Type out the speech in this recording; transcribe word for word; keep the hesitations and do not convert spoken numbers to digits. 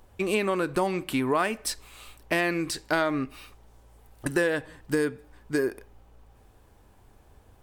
in on a donkey, right? And um, the the the